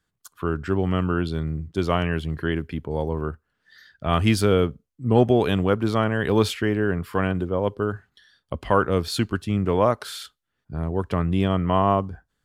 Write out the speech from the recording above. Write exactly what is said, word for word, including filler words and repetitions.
for Dribbble members and designers and creative people all over. Uh, he's a mobile and web designer, illustrator, and front-end developer, a part of Super Team Deluxe, uh, worked on Neon Mob,